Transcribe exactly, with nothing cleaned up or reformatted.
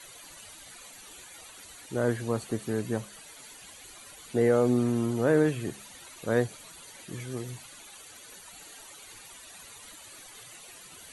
Là, je vois ce que tu veux dire. Mais, euh, ouais, ouais, je... Ouais. Je...